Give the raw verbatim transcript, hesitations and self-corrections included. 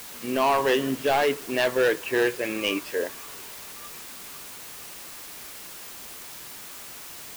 Naringite never occurs in nature.